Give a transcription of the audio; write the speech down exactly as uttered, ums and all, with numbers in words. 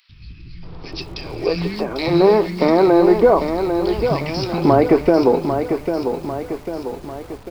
And then, and then we go. And then we go. Mic assemble. Mic assemble. Mic assemble. Mic assemble.